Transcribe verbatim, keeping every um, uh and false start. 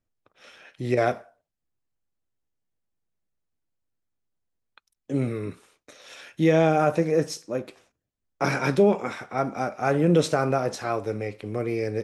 Yeah. Mm. Yeah, I think it's like I, I don't I, I I understand that it's how they're making money and